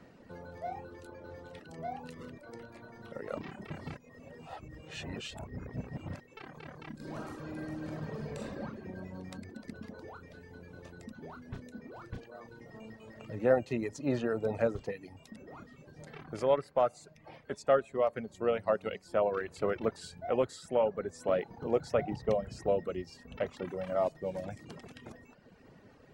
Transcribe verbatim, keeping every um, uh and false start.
There we go. Sheesh. I guarantee it's easier than hesitating. There's a lot of spots, it starts you off and it's really hard to accelerate, so it looks it looks slow, but it's like, it looks like he's going slow, but he's actually doing it optimally.